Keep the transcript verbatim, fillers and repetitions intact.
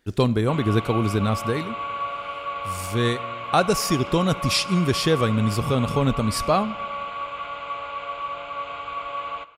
סרטון ביום, בגלל זה קראו לזה נאס דיילי, ועד הסרטון ה-תשעים ושבע, אם אני זוכר נכון את המספר,